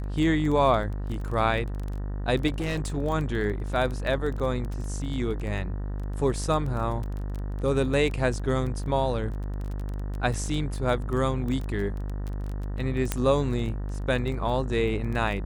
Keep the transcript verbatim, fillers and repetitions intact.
"Here you are," he cried. I began to wonder if I was ever going to see you again, for somehow, though the lake has grown smaller, I seem to have grown weaker, and it is lonely spending all day and night